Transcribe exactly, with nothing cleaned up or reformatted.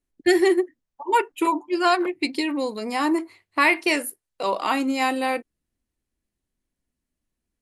Ama çok güzel bir fikir buldun. Yani herkes o aynı yerlerde